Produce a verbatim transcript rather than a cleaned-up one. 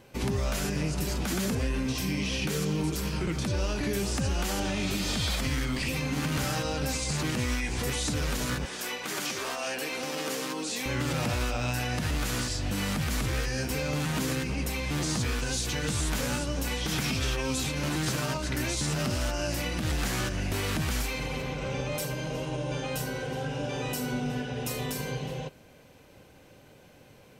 When she shows her darker side, you cannot escape herself. Try to close your eyes. Without me, sinister spell, she shows her darker side.